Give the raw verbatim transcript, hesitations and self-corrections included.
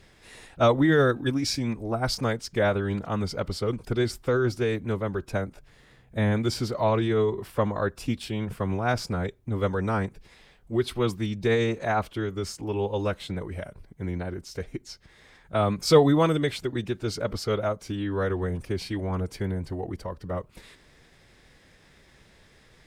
Uh, we are releasing last night's gathering on this episode. Today's Thursday, November tenth, and this is audio from our teaching from last night, November ninth, which was the day after this little election that we had in the United States. Um, so we wanted to make sure that we get this episode out to you right away in case you want to tune into what we talked about.